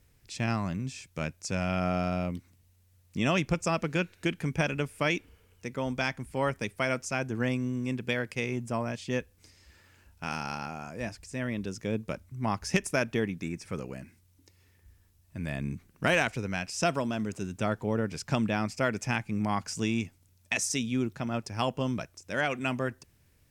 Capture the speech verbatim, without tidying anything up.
challenge, but uh, you know, he puts up a good, good competitive fight. They're going back and forth. They fight outside the ring, into barricades, all that shit. Uh, yes, Kazarian does good, but Mox hits that Dirty Deeds for the win. And then right after the match, several members of the Dark Order just come down, start attacking Moxley. S C U to come out to help him, but they're outnumbered.